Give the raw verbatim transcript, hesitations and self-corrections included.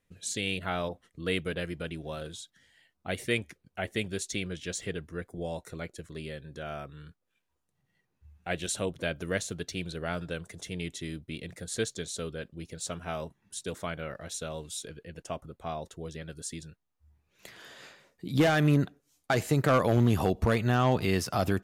seeing how labored everybody was. I think I think this team has just hit a brick wall collectively, and um, I just hope that the rest of the teams around them continue to be inconsistent so that we can somehow still find our, ourselves in, in the top of the pile towards the end of the season. Yeah, I mean, I think our only hope right now is other